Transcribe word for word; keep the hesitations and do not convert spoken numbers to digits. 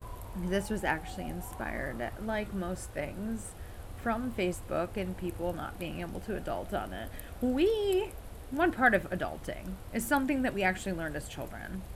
This was actually inspired, like most things, from Facebook and people not being able to adult on it. We, one part of adulting is something that we actually learned as children.